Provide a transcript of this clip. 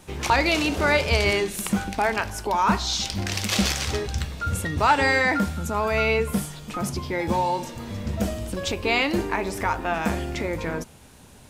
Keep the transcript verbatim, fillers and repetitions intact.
All you're gonna need for it is butternut squash, some butter, as always, trusty Kerrygold, some chicken. I just got the Trader Joe's.